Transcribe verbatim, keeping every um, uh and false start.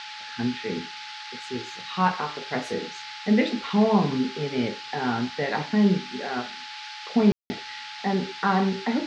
country. This is hot off the presses. And there's a poem in it um, that I find uh, poignant. And um, I hope